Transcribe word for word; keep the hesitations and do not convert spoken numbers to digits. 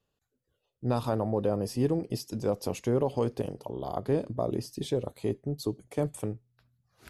Nach einer Modernisierung ist der Zerstörer heute in der Lage, ballistische Raketen zu bekämpfen.